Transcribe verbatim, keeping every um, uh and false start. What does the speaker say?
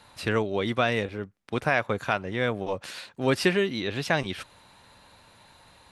其实我一般也是不太会看的，因为我我其实也是像你说。